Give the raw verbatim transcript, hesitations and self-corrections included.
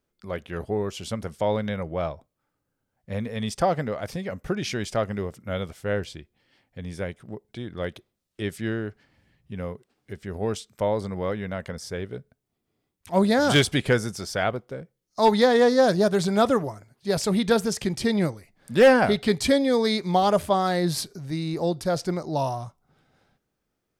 like your horse or something falling in a well. And and he's talking to, I think, I'm pretty sure he's talking to another Pharisee. And he's like, dude, like, if you're, you know, if your horse falls in a well, you're not going to save it? Oh, yeah. Just because it's a Sabbath day? Oh, yeah, yeah, yeah. Yeah, there's another one. Yeah, so he does this continually. Yeah. He continually modifies the Old Testament law